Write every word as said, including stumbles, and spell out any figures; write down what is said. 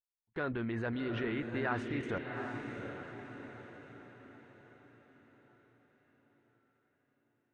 Aucun de mes amis et j'ai été assez seul.